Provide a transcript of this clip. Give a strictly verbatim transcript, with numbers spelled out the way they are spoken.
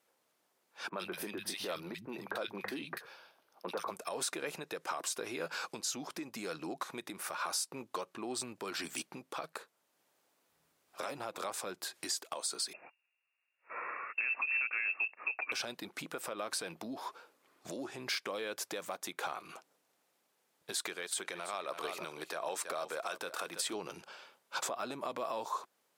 Man befindet sich ja mitten im Kalten Krieg, und da kommt ausgerechnet der Papst daher und sucht den Dialog mit dem verhassten, gottlosen Bolschewikenpack? Reinhard Raffald ist außer sich. Erscheint im Piper Verlag sein Buch »Wohin steuert der Vatikan?« Es gerät zur Generalabrechnung mit der Aufgabe alter Traditionen, vor allem aber auch